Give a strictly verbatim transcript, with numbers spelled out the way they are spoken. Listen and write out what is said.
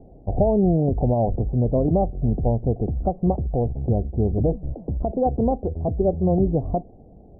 の方に駒を進めております日本製鉄鹿島硬式野球部です。はちがつ末、はちがつのにじゅうはち